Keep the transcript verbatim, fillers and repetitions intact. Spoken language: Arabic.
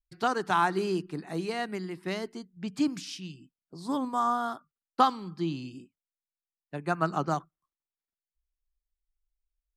سيطرت عليك الأيام اللي فاتت بتمشي، الظلمة تمضي. ترجمة الأدق،